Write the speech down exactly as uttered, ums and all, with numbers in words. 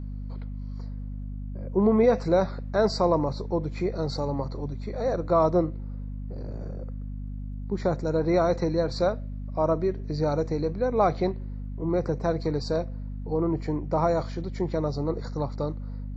Ümumiyyətlə, ən salamatı odur ki, ən salamatı odur ki, əgər qadın e, bu şərtlərə riayət eləyərsə, ara bir ziyarət eləyə bilər, lakin ümumiyyətlə tərk eləsə, onun üçün daha yaxşıdır, çünki ən azından ixtilafdan